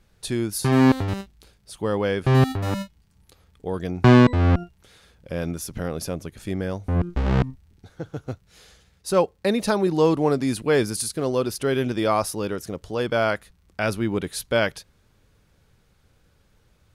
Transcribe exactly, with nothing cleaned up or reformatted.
tooths, square wave, organ, and this apparently sounds like a female. So anytime we load one of these waves, it's just going to load it straight into the oscillator. It's going to play back as we would expect.